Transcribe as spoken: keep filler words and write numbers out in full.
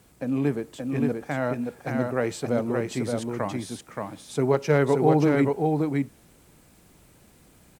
and live it and in, live the power, in the power and the grace of our Lord, Jesus, Lord Jesus Christ. So watch over, all, watch that over we, all that we